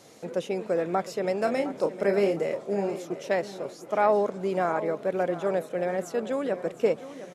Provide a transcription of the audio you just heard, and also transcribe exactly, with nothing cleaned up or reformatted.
trentacinque del maxi emendamento prevede un successo straordinario per la Regione Friuli Venezia Giulia perché